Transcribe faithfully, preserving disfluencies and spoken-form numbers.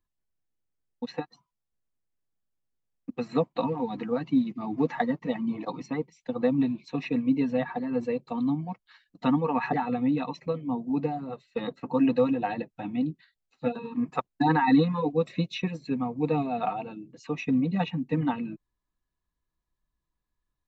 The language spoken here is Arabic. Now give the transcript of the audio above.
وس- بالظبط اه، هو دلوقتي موجود حاجات، يعني لو إساءة استخدام للسوشيال ميديا زي حاجة زي التنمر. التنمر هو حاجة عالمية أصلا موجودة في, في كل دول العالم، فاهماني؟ ف- فبناء عليه موجود فيتشرز موجودة على السوشيال ميديا عشان تمنع